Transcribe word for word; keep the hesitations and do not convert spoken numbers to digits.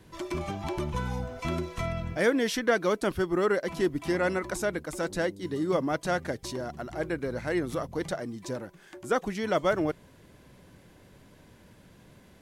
A yau ne shida ga watan Fabrairu ake bikin ranar ƙasa da ƙasa ta yaƙi da yi wa mata kaciya, al'adar da har yanzu akwai ta a Nijar. Za ku ji labarin